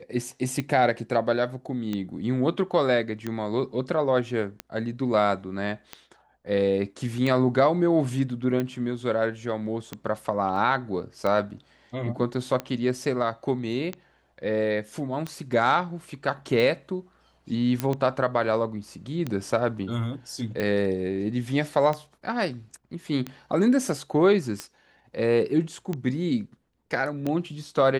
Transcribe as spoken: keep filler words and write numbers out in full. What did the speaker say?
esse, esse cara que trabalhava comigo e um outro colega de uma lo- outra loja ali do lado, né? É, que vinha alugar o meu ouvido durante meus horários de almoço para falar água, sabe? Uhum. Enquanto eu só queria, sei lá, comer, é, fumar um cigarro, ficar quieto e voltar a trabalhar logo em seguida, sabe? Uhum. Sim. É, ele vinha falar. Ai, enfim, além dessas coisas, é, eu descobri, cara, um monte de história